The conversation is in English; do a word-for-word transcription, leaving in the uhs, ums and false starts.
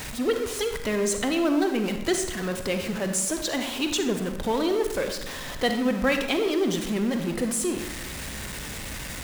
You wouldn't think there was anyone living at this time of day who had such a hatred of Napoleon the First that he would break any image of him that he could see.